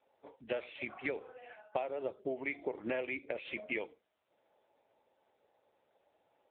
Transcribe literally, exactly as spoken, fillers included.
d'Escipió, pare de Publi Corneli Escipió.